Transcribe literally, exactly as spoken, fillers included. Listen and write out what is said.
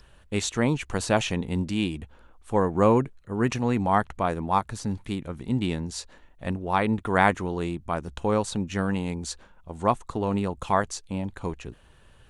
A strange procession indeed, for a road originally marked by the moccasin feet of Indians and widened gradually by the toilsome journeyings of rough colonial carts and coaches.